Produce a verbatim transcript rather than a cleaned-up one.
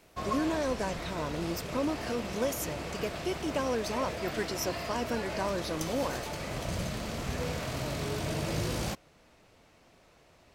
Blue Nile dot com and use promo code LISTEN to get fifty dollars off your purchase of five hundred dollars or more.